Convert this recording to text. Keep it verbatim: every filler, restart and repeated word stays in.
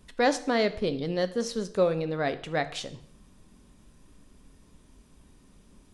expressed my opinion that this was going in the right direction.